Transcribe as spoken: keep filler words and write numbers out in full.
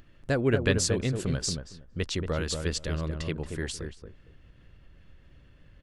That would have been so infamous. Mitchie brought his fist down on the table fiercely.